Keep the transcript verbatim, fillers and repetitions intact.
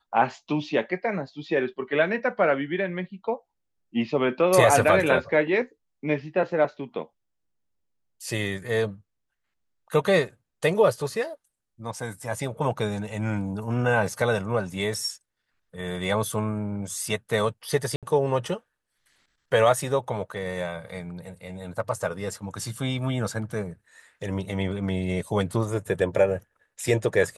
astucia. ¿Qué tan astucia eres? Porque la neta, para vivir en México, y sobre todo Sí, hace andar en las falta. calles, necesitas ser astuto. Sí, eh, creo que tengo astucia, no sé, si así como que en, en una escala del uno al diez, eh, digamos un siete ocho siete cinco un ocho, pero ha sido como que ah, en, en, en en etapas tardías, como que sí fui muy inocente en mi, en mi, en mi juventud de- de temprana. Siento que,